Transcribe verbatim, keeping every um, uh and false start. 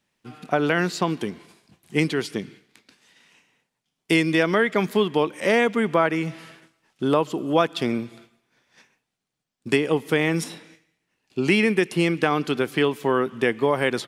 I learned something interesting. In the American football, everybody loves watching the offense leading the team down to the field for the go-ahead